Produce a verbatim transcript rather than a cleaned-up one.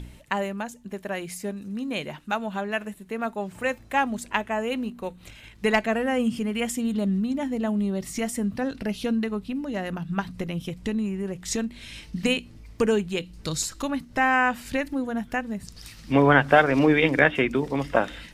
además de tradición minera. Vamos a hablar de este tema con Fred Camus, académico de la carrera de Ingeniería Civil en Minas de la Universidad Central Región de Coquimbo y además máster en Gestión y Dirección de Proyectos. ¿Cómo está, Fred? Muy buenas tardes. Muy buenas tardes, muy bien, gracias. ¿Y tú cómo estás?